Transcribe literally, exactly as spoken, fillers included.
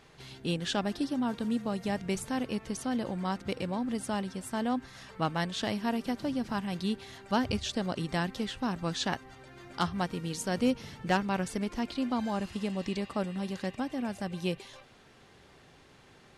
این شبکه مردمی باید بستر اتصال امت به امام رضا علیه السلام و منشأ حرکت‌های فرهنگی و اجتماعی در کشور باشد. احمد میرزاده در مراسم تکریم و معرفی مدیر کانون‌های خدمت رضویه